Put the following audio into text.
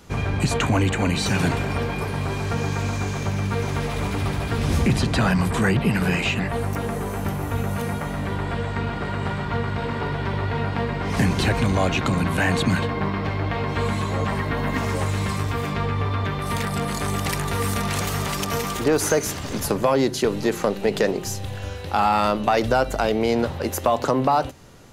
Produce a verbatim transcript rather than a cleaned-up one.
It's twenty twenty-seven. It's a time of great innovation and technological advancement. Deus Ex, it's a variety of different mechanics. Uh, by that I mean it's part combat,